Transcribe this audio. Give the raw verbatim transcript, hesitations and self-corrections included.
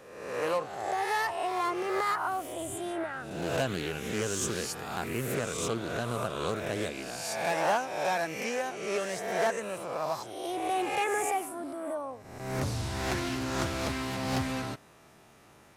El horno. Todo en la misma oficina. Lozano y el Río del Sureste. Agencia Repsol Butano para Lorca y Águilas. Calidad, garantía y honestidad en nuestro trabajo. Inventemos el futuro.